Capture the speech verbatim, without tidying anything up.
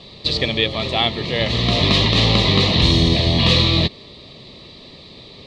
It's just going to be a fun time for sure.